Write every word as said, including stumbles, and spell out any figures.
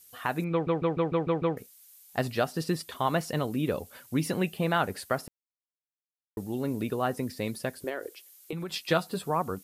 having the as Justices Thomas and Alito recently came out expressing a ruling legalizing same-sex marriage, in which Justice Roberts